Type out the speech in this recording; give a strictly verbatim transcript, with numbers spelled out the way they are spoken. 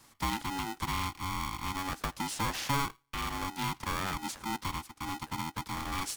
tanto mentre eh, nella fattispecie ero dietro a discutere effettivamente con i P T R S